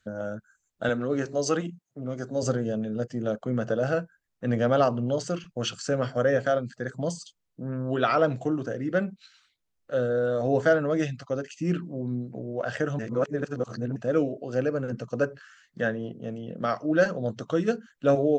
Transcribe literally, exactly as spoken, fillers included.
آه، انا من وجهة نظري من وجهة نظري يعني التي لا قيمة لها، ان جمال عبد الناصر هو شخصية محورية فعلا في تاريخ مصر والعالم كله تقريبا. آه، هو فعلا واجه انتقادات كتير، و- واخرهم الجوائز اللي بتاعته وغالبا انتقادات يعني يعني معقوله ومنطقيه. لو هو